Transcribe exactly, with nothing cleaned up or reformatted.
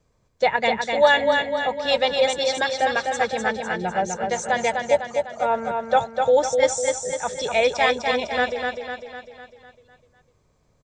Der Agenturen, okay, wenn ihr es nicht macht, dann macht es halt jemand anderes. Und dass dann der Druck ähm, doch groß ist auf die Eltern, Dinge immer wieder